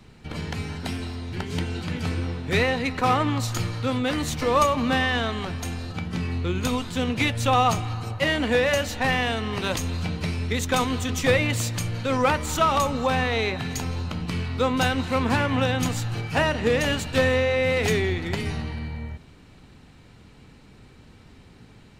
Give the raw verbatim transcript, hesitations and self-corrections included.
Here he comes, the minstrel man, lute and guitar in his hand. He's come to chase the rats away. The man from Hamlin's had his day.